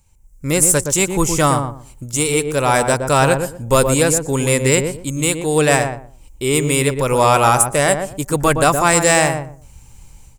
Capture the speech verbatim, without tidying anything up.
मैं सच्चे खुश हां जे इक किराए दा घर बधिया स्कूलें दे इन्ने कोल ऐ। एह् मेरे परोआर आस्तै इक बड्डा फायदा ऐ।